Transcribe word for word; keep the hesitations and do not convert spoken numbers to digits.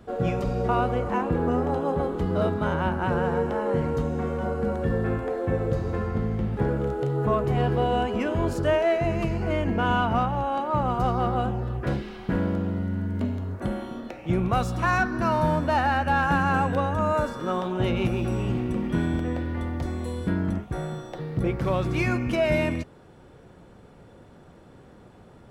You are the apple of my eye. Forever you'll stay in my heart. You must have known that I was lonely, because you came to